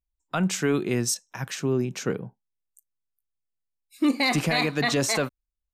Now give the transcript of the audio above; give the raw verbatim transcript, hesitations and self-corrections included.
untrue is actually true. Do you kind of get the gist of